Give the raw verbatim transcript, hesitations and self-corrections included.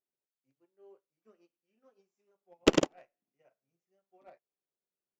even though you know in you know in Singapore right, yeah, in Singapore right,